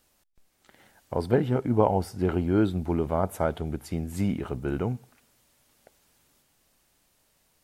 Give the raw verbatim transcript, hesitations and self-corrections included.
Aus welcher überaus seriösen Boulevardzeitung beziehen Sie Ihre Bildung?